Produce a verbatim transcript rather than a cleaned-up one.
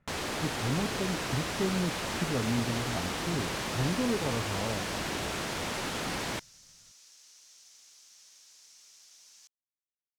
그 잘못된 그릇 때문에 지출이 없는 경우도 많고 정도를 걸어서